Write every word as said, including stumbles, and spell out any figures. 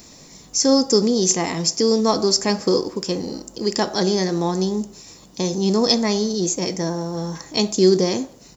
so to me it's like I'm still not those kind who who can wake up early in the morning and you know N I E is at the N T U there